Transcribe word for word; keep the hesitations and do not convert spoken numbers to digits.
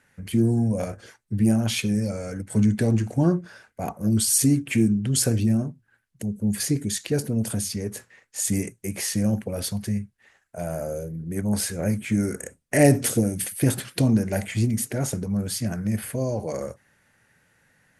bio euh, ou bien chez euh, le producteur du coin, bah, on sait que d'où ça vient. Donc on sait que ce qu'il y a dans notre assiette, c'est excellent pour la santé. Euh, mais bon, c'est vrai que être, faire tout le temps de la cuisine, et cetera, ça demande aussi un effort. euh,